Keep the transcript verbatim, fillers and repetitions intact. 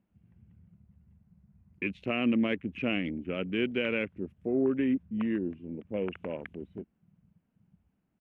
it's time to make a change. I did that after forty years in the post office.